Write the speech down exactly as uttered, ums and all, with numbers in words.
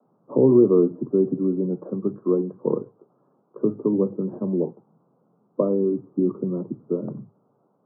Powell River is situated within a temperate rainforest, coastal western hemlock biogeoclimatic zone.